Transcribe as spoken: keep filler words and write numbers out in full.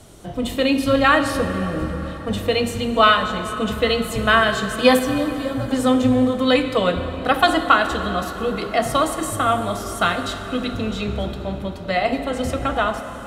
com diferentes olhares sobre o mundo, com diferentes linguagens, com diferentes imagens e assim ampliando a visão de mundo do leitor. Para fazer parte do nosso clube é só acessar o nosso site clube quindim ponto com ponto br e fazer o seu cadastro.